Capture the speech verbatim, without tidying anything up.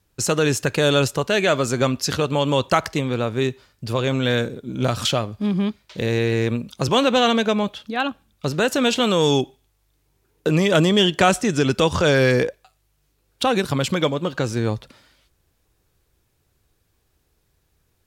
בסדר להסתכל על אסטרטגיה, אבל זה גם צריך להיות מאוד מאוד טקטיים, ולהביא דברים לעכשיו. אז בואו נדבר על המגמות. יאללה. אז בעצם יש לנו, אני, אני מרכזתי את זה לתוך, אפשר להגיד, חמש מגמות מרכזיות.